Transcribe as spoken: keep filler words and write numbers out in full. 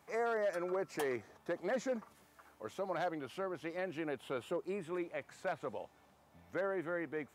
area in which a technician or someone having to service the engine, it's uh, so easily accessible. Very, very big